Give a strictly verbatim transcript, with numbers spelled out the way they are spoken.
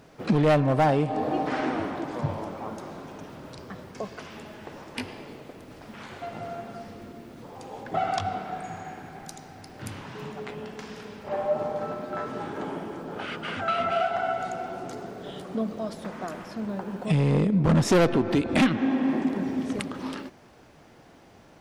Guglielmo, vai? Non posso fare, sono in eh, buonasera a tutti.